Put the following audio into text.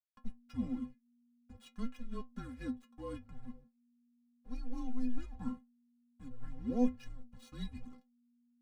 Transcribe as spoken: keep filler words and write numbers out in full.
doing, stretching up their heads cried to him, "We will remember, and reward you for saving us."